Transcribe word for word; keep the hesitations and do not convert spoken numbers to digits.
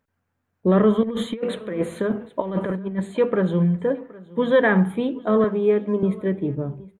La resolució expressa o la terminació presumpta posaran fi a la via administrativa.